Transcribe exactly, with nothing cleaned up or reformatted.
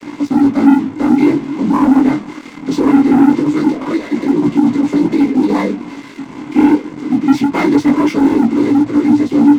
también como ahora, no solamente en el microfrente, ahora en el último microfrente, mira que el principal desarrollo dentro de la provinciación